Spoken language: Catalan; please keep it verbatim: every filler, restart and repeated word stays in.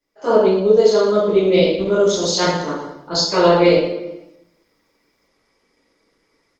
A l'avinguda Jaume primer, número seixanta, Escalaguer.